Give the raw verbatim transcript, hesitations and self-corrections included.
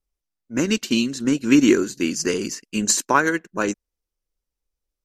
Many teams make videos these days inspired by